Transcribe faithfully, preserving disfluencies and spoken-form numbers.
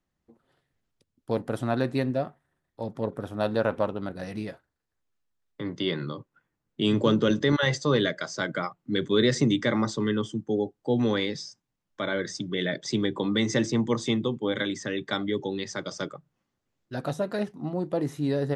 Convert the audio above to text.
¿Por personal de tienda o por personal de reparto de mercadería? Entiendo. Y en cuanto al tema esto de la casaca, ¿me podrías indicar más o menos un poco cómo es para ver si me, la- si me convence al cien por ciento poder realizar el cambio con esa casaca? La casaca es muy parecida, es